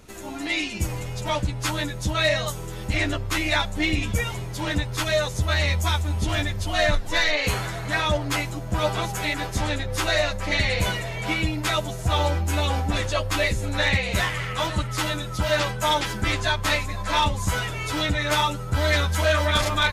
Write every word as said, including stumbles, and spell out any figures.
For me, smoking twenty twelve in the V I P. twenty twelve swag, popping twenty twelve tag. Y'all nigga broke, I'm spending twenty twelve cash. You ain't never sold blow with your blessing ass. I'm a twenty twelve boss, bitch, I paid the cost. twenty dollars gram, twelve rounds on my